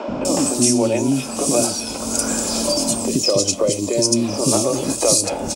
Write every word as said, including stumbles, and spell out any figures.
Oh, the new one in. Got the discharge brace in on that one. Done.